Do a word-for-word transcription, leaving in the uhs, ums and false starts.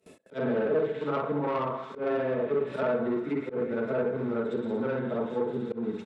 Acum, pe descrierea de finanțare până în acest moment, am fost întâlnit